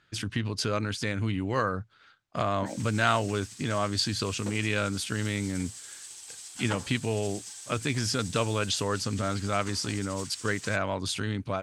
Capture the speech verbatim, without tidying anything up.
for people to understand who you were. Um, right. But now with, you know, obviously social media and the streaming and, you know, people, I think it's a double-edged sword sometimes, because obviously, you know, it's great to have all the streaming platforms.